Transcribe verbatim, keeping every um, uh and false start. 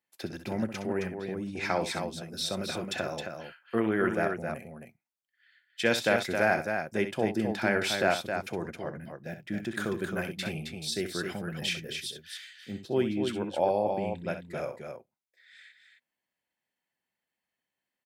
to the dormitory employee housing in the Summit Hotel earlier that morning. Just after that, they told the entire staff of the tour department that due to COVID nineteen Safer at Home initiatives, employees were all being let go.